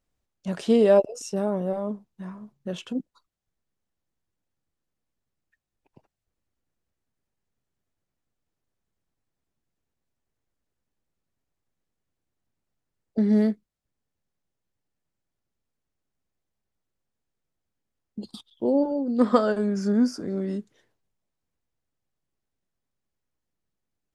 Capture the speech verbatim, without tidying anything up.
Ja, okay, ja, das, ja, ja, ja, ja, stimmt. Mhm. Oh nein, wie süß irgendwie.